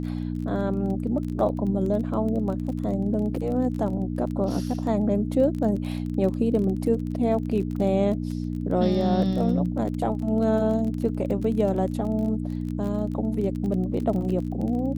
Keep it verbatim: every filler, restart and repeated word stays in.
um, cái mức độ của mình lên không, nhưng mà khách hàng nâng cái tầm cấp của khách hàng lên trước, và nhiều khi thì mình chưa theo kịp nè. Rồi uh, đôi lúc là trong uh, chưa kể bây giờ là trong uh, công việc mình với đồng nghiệp cũng